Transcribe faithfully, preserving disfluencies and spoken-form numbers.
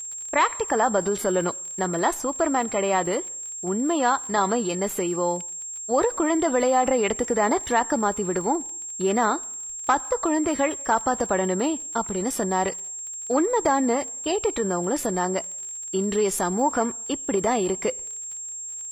பிராக்டிக்கலா பதில் சொல்லணும். நம்மளா சூப்பர்மேன் கிடையாது. உண்மையா நாம என்ன செய்வோம்? ஒரு குழந்தை விளையாடுற இடத்துக்கு தானே ட்ராக்க மாத்தி விடுவோம். ஏன்னா பத்து குழந்தைகள் காப்பாத்தப்படணுமே அப்படின்னு சொன்னாரு. உண்மைதான்னு கேட்டுட்டு இருந்தவங்களும் சொன்னாங்க. இன்றைய சமூகம் இப்படிதான் இருக்கு.